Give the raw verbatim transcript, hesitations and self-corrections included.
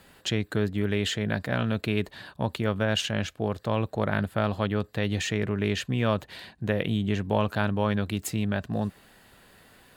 közgyűlésének elnökét, aki a versenysporttal korán felhagyott egy sérülés miatt, de így is balkánbajnoki címet mond.